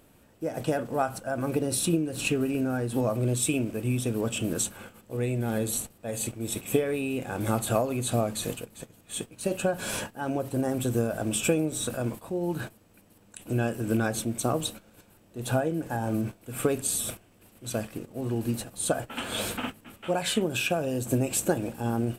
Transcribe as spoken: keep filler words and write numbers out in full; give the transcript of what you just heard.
Yeah, okay, right, um, I'm going to assume that she already knows, well, I'm going to assume that who's ever watching this already knows basic music theory, um, how to hold a guitar, et cetera, et cetera, um, what the names of the um, strings um, are called, you know, the notes themselves, the tone, um, the frets, exactly, all the little details. So, what I actually want to show is the next thing. Um,